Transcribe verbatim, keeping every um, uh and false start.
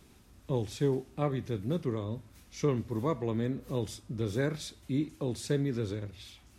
El seu hàbitat natural són probablement els deserts i els semideserts.